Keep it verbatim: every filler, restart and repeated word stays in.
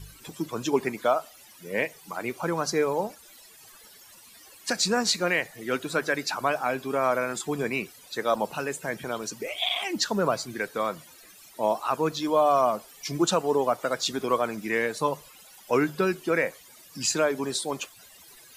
툭툭 던지고 올 테니까 네, 많이 활용하세요. 자, 지난 시간에 열두 살짜리 자말 알두라라는 소년이 제가 뭐 팔레스타인 편하면서 맨 처음에 말씀드렸던 어, 아버지와 중고차 보러 갔다가 집에 돌아가는 길에서 얼떨결에 이스라엘군이 쏜